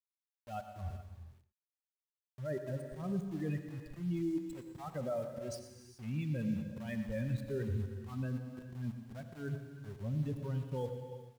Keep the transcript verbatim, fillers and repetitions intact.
dot com. All right, as promised, we're going to continue to talk about this theme and Brian Bannister and his comments, the time record, the run differential.